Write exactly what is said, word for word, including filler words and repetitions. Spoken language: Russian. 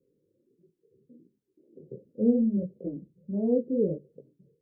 Умница, молодец.